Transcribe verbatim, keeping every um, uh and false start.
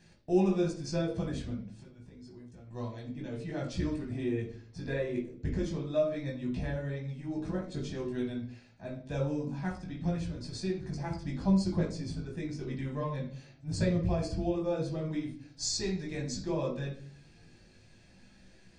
All of us deserve punishment for the things that we've done wrong. And you know, if you have children here today, because you're loving and you're caring, you will correct your children, and, and there will have to be punishments for sin, because there have to be consequences for the things that we do wrong. And, and the same applies to all of us when we've sinned against God. That